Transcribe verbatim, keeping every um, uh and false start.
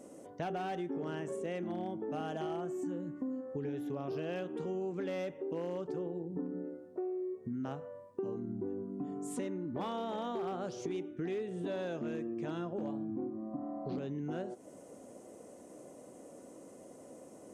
Tabac du coin, c'est mon palace, où le soir je retrouve les poteaux. Ma pomme, c'est moi, je suis plus heureux qu'un roi. Je ne me